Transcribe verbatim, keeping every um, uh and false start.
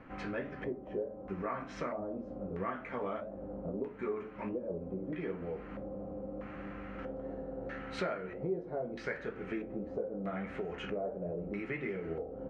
to make the picture the right size and the right colour and look good on your L E D video wall. So here's how you set up a V P seven ninety-four to drive an L E D video wall.